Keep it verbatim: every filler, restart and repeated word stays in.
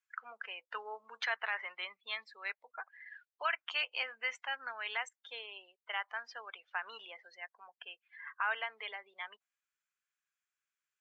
como que tuvo mucha trascendencia en su época, porque es de estas novelas que tratan sobre familias, o sea, como que hablan de las dinámicas